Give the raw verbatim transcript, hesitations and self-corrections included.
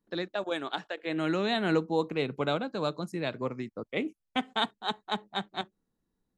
Atleta, bueno, hasta que no lo vea no lo puedo creer. Por ahora te voy a considerar gordito, ¿ok?